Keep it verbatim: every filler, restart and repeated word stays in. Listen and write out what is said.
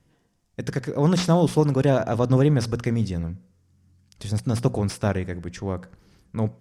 Это как... Он начинал, условно говоря, в одно время с Бэдкомедианом. То есть настолько он старый, как бы, чувак. Но